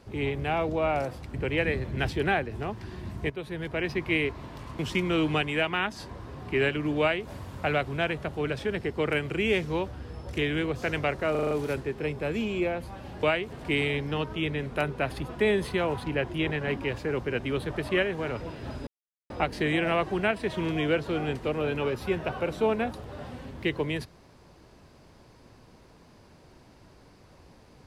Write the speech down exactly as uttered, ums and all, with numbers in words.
en aguas territoriales nacionales, ¿no? Entonces me parece que un signo de humanidad más que da el Uruguay al vacunar a estas poblaciones que corren riesgo, que luego están embarcados durante treinta días, que no tienen tanta asistencia o si la tienen hay que hacer operativos especiales. Bueno, accedieron a vacunarse, es un universo de un entorno de novecientas personas que comienza